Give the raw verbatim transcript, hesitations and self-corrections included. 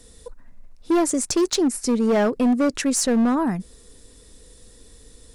He has his teaching studio in Vitry-sur-Marne.